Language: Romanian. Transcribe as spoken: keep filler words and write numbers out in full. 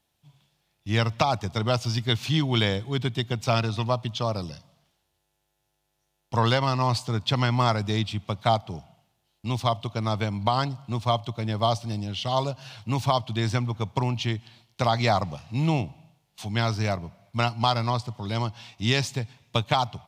Iertate, trebuia să zică, fiule, uite-te că ți-am rezolvat picioarele. Problema noastră cea mai mare de aici e păcatul. Nu faptul că nu avem bani, nu faptul că nevastă ne înșală, nu faptul, de exemplu, că pruncii trag iarbă. Nu fumează iarbă. Marea noastră problemă este păcatul.